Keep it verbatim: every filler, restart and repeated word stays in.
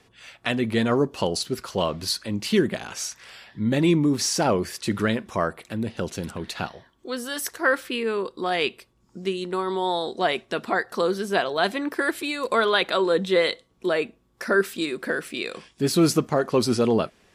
and again are repulsed with clubs and tear gas. Many move south to Grant Park and the Hilton Hotel. Was this curfew like the normal, like the park closes at eleven curfew, or like a legit like curfew curfew? This was the park closes at eleven.